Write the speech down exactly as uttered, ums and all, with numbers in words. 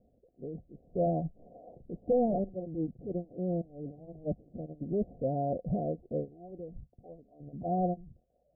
There's the cell. The cell I'm going to be putting in, or the one representing this cell, has a water port on the bottom